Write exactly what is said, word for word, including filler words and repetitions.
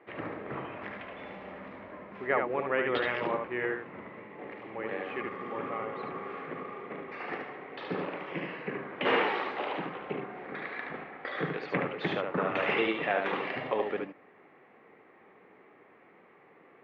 We got one regular ammo up here. I'm waiting to shoot it a few more times. Just wanted to shut down. I hate having open